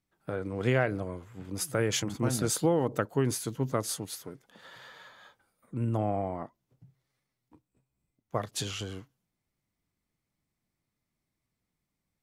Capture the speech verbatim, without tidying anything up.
ну, реального в настоящем ну, смысле понятно. Слова такой институт отсутствует. Но партия же